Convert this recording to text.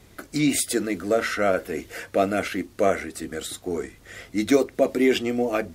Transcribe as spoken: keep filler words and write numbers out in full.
истинный глашатай по нашей пажити мирской. Идет по-прежнему